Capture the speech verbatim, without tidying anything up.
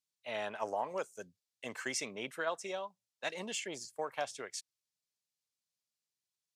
And along with the increasing need for L T L, that industry is forecast to expand.